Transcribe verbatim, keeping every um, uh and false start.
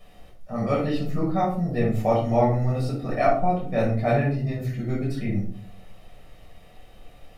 Am örtlichen Flughafen, dem Fort Morgan Municipal Airport, werden keine Linienflüge betrieben.